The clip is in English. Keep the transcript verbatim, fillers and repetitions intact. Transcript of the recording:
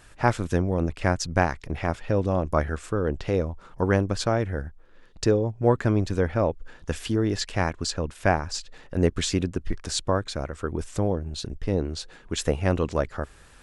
Half of them were on the cat's back and half held on by her fur and tail or ran beside her, till, more coming to their help, the furious cat was held fast, and they proceeded to pick the sparks out of her with thorns and pins, which they handled like har